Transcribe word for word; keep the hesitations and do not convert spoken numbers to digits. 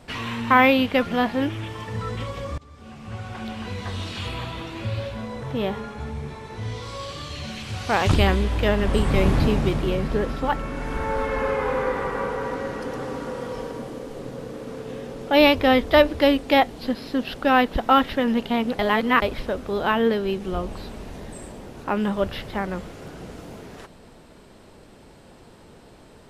How are you, good person? Yeah. Right, okay, I'm gonna be doing two videos, looks like. Oh yeah guys, don't forget to subscribe to Archer and the King, Athletics Football and Louis Vlogs on the Hodge channel.